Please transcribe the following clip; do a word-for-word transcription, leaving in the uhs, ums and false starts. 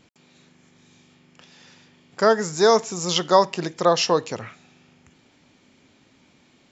как сделать из зажигалки электрошокер